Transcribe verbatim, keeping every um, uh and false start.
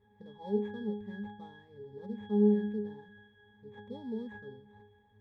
And a whole summer passed by, and another summer after that, and still more summers.